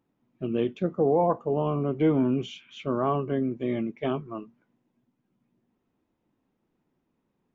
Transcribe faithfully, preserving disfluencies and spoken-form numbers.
and they took a walk along the dunes surrounding the encampment.